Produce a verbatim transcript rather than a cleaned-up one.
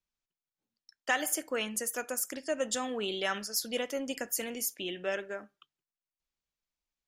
Tale sequenza è stata scritta da John Williams su diretta indicazione di Spielberg.